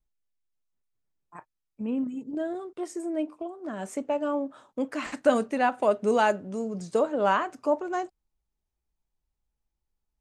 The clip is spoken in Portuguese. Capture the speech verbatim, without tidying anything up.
Meni- Não, não precisa nem clonar. Se pegar um, um cartão, tirar foto do lado do- dos dois lados, compra na.